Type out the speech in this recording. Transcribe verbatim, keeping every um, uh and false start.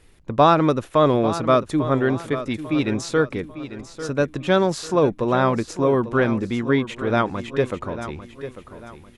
The bottom of the funnel was about two hundred fifty feet in circuit, so that the gentle slope allowed its lower brim to be reached without much difficulty.